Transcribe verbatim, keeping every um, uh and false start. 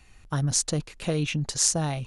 I must take occasion to say